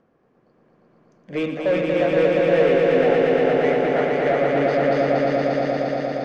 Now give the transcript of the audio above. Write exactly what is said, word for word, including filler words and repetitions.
Fi'n poeni am y